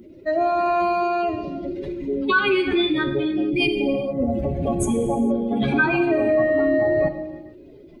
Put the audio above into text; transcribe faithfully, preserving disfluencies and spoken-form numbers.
Higher than I've been before, take me higher.